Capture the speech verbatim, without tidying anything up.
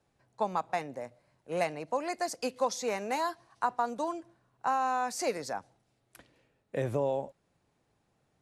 κόμμα πέντε λένε οι πολίτες, είκοσι εννέα απαντούν α, ΣΥΡΙΖΑ. Εδώ